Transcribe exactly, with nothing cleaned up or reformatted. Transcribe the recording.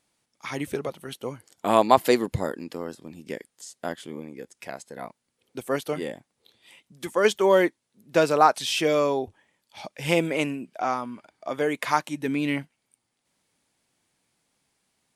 How do you feel about the first door? Uh, my favorite part in Thor is when he gets actually when he gets casted out. The first door? Yeah. The first door does a lot to show him in um, a very cocky demeanor.